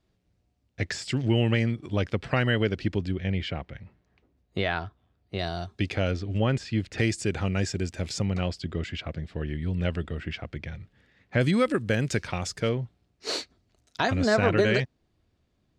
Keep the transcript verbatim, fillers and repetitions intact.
Ext- will remain like the primary way that people do any shopping. Yeah. Yeah. Because once you've tasted how nice it is to have someone else do grocery shopping for you, you'll never grocery shop again. Have you ever been to Costco? I've on a never Saturday? been. To,